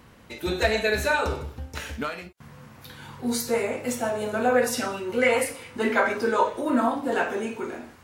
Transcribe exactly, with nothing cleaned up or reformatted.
¿Tú estás interesado? No hay... Usted está viendo la versión inglés del capítulo uno de la película.